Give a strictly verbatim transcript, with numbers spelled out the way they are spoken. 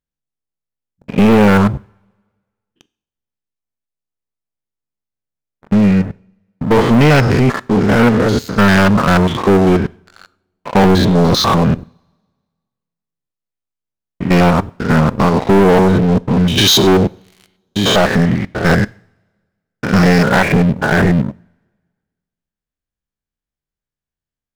Iya. Mm. But for me, I think with animals that I am, I would go with always more sound. Yeah, yeah, I would go always more sound just so, just so I can, I, I, I can, I can